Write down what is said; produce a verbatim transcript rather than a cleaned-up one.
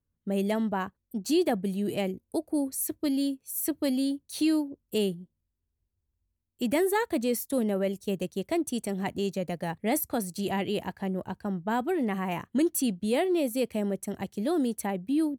mai lamba G W L uku sifili sifili Q A. Idan za ka je store na Welke da ke kan titin Hadeja daga Rescos G R A a Kano akan babur na haya, minti biyar ne zai kai mutum a kilomita biyu